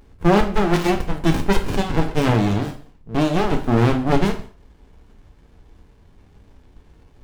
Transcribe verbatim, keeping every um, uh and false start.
For the width of the rectangle area be uniform with it.